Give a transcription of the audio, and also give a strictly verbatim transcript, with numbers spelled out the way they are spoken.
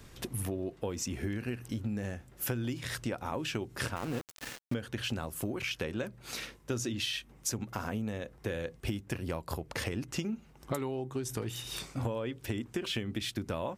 wo unsere HörerInnen vielleicht ja auch schon kennen, möchte ich schnell vorstellen. Das ist zum einen der Peter Jakob Kelting. Hallo, grüßt euch. Hoi Peter, schön bist du da.